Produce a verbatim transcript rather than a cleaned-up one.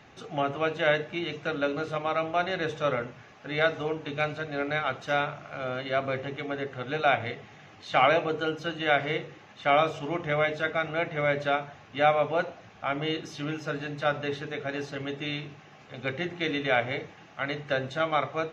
महत्त्वाचे आहेत की एकतर लग्न समारंभ आणि रेस्टॉरंट, तर या दोन ठिकाणचा निर्णय आजच्या या बैठकीमध्ये ठरलेला आहे। शाळेबद्दलचं जे आहे, शाळा सुरू ठेवायच्या का न ठेवायच्या याबाबत आम्ही सिव्हिल सर्जनच्या अध्यक्षतेखाली समिती गठीत केलेली आहे आणि त्यांच्यामार्फत